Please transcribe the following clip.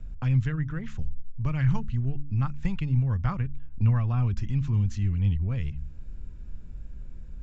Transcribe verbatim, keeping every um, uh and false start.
I am very grateful, but I hope you will not think any more about it, nor allow it to influence you in any way.